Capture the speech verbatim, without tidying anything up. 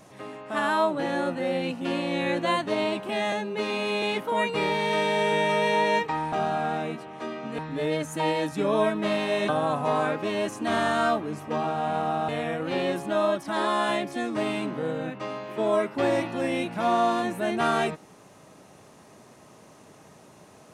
How will they hear that they can be forgiven? This is your mission. The harvest now is wide. There is no time to linger, for quickly comes the night.